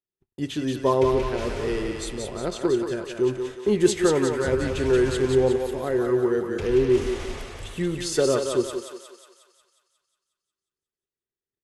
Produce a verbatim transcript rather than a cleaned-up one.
Each of these bombs will have a small asteroid attached to them, and you just turn on the gravity generators when you want to fire wherever you're aiming. Huge setup, so it's